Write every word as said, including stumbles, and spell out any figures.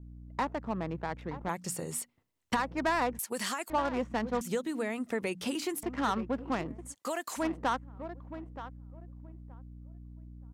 ethical manufacturing practices. Pack your bags with high-quality essentials you'll be wearing for vacations to come with Quince. Go to Quince. Go to Quince.